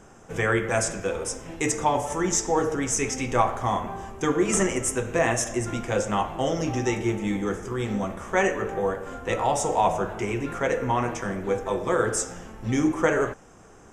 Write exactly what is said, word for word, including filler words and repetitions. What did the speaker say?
The very best of those. It's called free score three sixty dot com. The reason it's the best is because not only do they give you your three in one credit report, they also offer daily credit monitoring with alerts, new credit reports,